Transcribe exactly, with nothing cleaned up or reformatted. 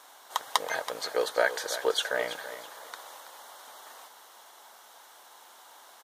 What happens? It goes back to split screen.